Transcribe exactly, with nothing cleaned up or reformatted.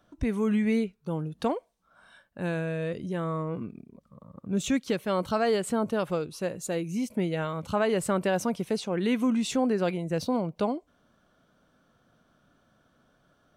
évolué dans le temps. Il euh, y a un, un monsieur qui a fait un travail assez intéressant, enfin ça, ça existe, mais il y a un travail assez intéressant qui est fait sur l'évolution des organisations dans le temps.